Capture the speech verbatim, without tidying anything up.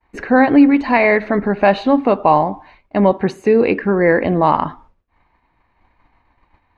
He is currently retired from professional football and will pursue a career in law.